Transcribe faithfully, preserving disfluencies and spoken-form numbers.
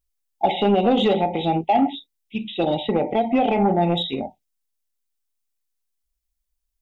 Els senadors i els representants fixen la seva pròpia remuneració.